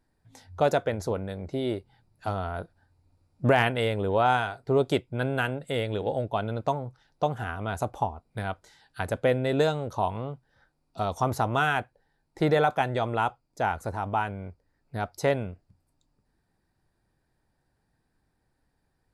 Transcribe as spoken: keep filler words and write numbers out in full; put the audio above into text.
ก็จะเป็นส่วนหนึ่งที่แบรนด์เองหรือว่าธุรกิจนั้นๆเองหรือว่าองค์กรนั้นต้องต้องหามาซัพพอร์ตนะครับอาจจะเป็นในเรื่องของเอ่อความสามารถที่ได้รับการยอมรับจากสถาบันนะครับเช่น